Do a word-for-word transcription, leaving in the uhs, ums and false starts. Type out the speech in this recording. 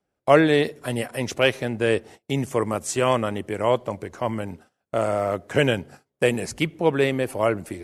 alle eine entsprechende Information, eine Beratung bekommen äh, können. Denn es gibt Probleme, vor allem für